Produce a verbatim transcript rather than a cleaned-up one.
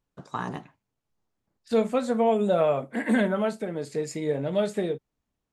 the planet. So first of all, uh, namaste, Miz Stacey. Uh, namaste.